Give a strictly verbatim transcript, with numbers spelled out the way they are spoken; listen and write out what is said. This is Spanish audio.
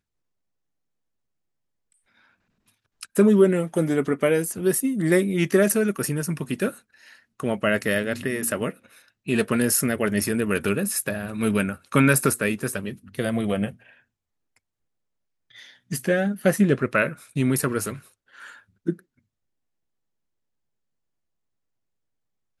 Está muy bueno cuando lo preparas, pues sí, le- literal solo lo cocinas un poquito, como para que agarre sabor, y le pones una guarnición de verduras, está muy bueno. Con unas tostaditas también, queda muy buena. Está fácil de preparar y muy sabroso.